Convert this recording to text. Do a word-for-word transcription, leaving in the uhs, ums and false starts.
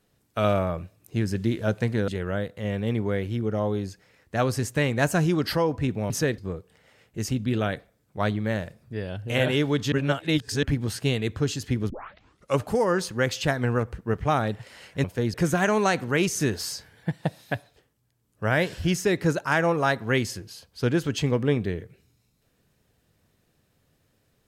Um, he was a D, I think it was D J, right? And anyway, he would always, that was his thing. That's how he would troll people on Facebook, is he'd be like, why you mad? Yeah. yeah. And it would just not exit people's skin. It pushes people's... Of course, Rex Chapman re- replied in Facebook, because I don't like racists. Right? He said, because I don't like racists. So this is what Chingo Bling did.